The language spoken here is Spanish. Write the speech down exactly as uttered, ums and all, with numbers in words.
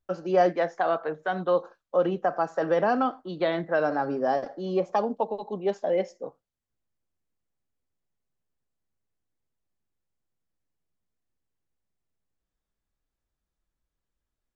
los días ya estaba pensando, ahorita pasa el verano y ya entra la Navidad. Y estaba un poco curiosa de esto.